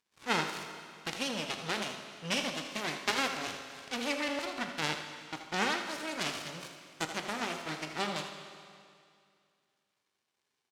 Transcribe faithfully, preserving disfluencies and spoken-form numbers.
Hmm, but he needed money, needed it very badly, and he remembered that of all his relations, the Tabais were the only